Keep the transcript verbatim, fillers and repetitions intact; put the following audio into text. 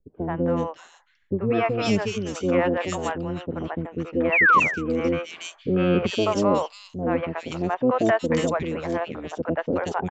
Empezando tu viaje, no sé si me quieras dar como alguna información que quieras que considere. Eh, supongo no viajas con mascotas, pero igual si viajas con mascotas, porfa,